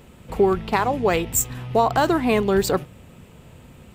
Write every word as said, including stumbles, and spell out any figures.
cord cattle weights, while other handlers are